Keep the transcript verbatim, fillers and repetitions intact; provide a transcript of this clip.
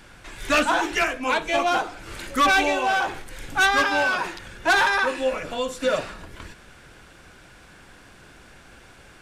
That's what you get, motherfucker. I give up. Good I boy. Give up. Good boy. Ah. Good boy. Hold still.